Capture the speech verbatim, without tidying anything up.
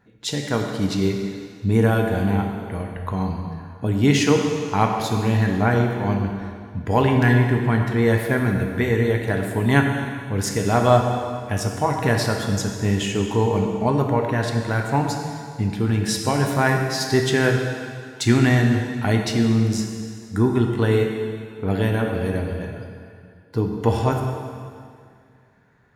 Checkout कीजिए मेरा गाना डॉट कॉम। और ये शो आप सुन रहे हैं live on volley ninety two point three F M in the bay area California. और इसके अलावा एज अ पॉडकास्ट आप सुन सकते हैं इस शो को on all the podcasting platforms including Spotify, Stitcher, tune in, iTunes, Google play वगैरह वगैरह वगैरह। तो बहुत